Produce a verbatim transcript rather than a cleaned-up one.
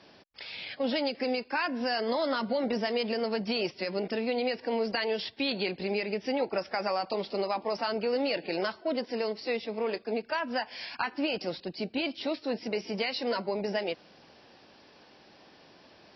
Уже не камикадзе, но на бомбе замедленного действия. В интервью немецкому изданию «Шпигель» премьер Яценюк рассказал о том, что на вопрос Ангелы Меркель, находится ли он все еще в роли камикадзе, ответил, что теперь чувствует себя сидящим на бомбе замедленного.